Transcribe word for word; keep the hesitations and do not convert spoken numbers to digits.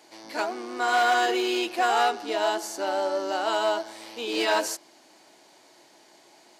Kembali kampiasalah, ya